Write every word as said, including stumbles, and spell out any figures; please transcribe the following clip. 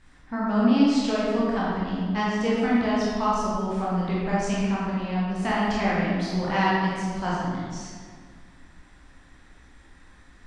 harmonious, joyful company, as different as possible from the depressing company of the sanitariums, will add its pleasantness.